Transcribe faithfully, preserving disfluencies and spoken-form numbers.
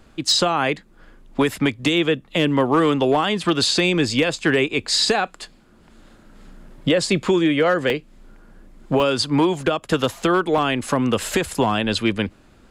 side with McDavid and Maroon. The lines were the same as yesterday, except Jesse Puljujärvi was moved up to the third line from the fifth line, as we've been